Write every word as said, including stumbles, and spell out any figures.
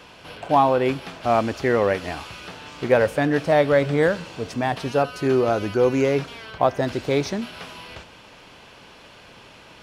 quality uh, material right now. We got our fender tag right here, which matches up to uh, the Gobier authentication.